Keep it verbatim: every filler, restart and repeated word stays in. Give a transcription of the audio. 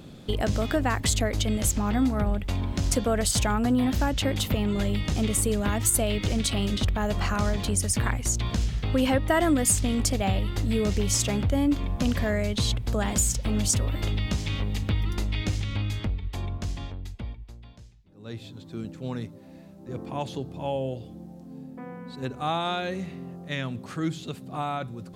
a Book of Acts church in this modern world, to build a strong and unified church family, and to see lives saved and changed by the power of Jesus Christ. We hope that in listening today, you will be strengthened, encouraged, blessed, and restored. Galatians two and twenty, the Apostle Paul said, I am crucified with